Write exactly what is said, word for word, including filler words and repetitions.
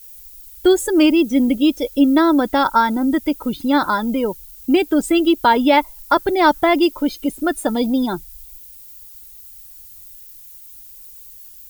तुस मेरी जिंदगी च इन्ना मता आनंद ते खुशियां आह्नदे ओ। में तुसें गी पाइयै अपने आपै गी खुशकिस्मत समझनी आं।